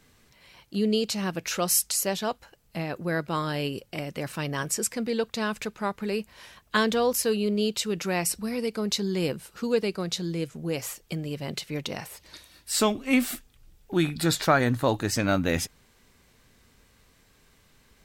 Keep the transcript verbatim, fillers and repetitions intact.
You need to have a trust set up uh, whereby uh, their finances can be looked after properly. And also you need to address where are they going to live? Who are they going to live with in the event of your death? So if we just try and focus in on this,